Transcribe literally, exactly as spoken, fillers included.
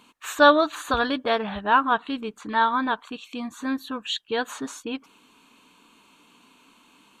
Tessaweḍ tesseɣli-d rrehba ɣef wid yettnaɣen ɣef tikti-nsen s ubeckiḍ s ssift